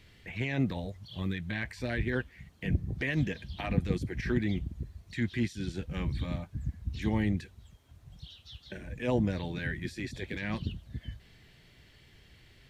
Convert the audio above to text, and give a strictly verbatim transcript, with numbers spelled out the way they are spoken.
handle on the back side here and bend it out of those protruding two pieces of uh, joined uh, L metal there you see sticking out.